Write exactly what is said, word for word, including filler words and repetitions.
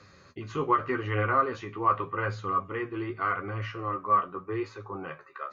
Il suo quartier generale è situato presso la Bradley Air National Guard Base, Connecticut.